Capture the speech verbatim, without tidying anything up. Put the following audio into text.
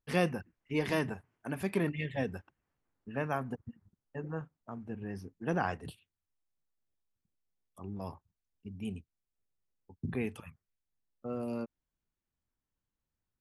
غادة، هي غادة، انا فاكر ان هي غادة. غادة عبد غادة عبد الرازق، غادة عادل. الله، اديني. اوكي طيب. أه